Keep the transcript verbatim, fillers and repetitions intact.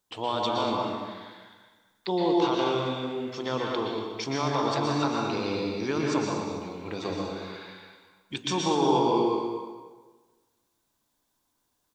좋아하지만 또 다른 분야로 또 중요하다고 생각하는 게 유연성이거든요. 그래서 유튜브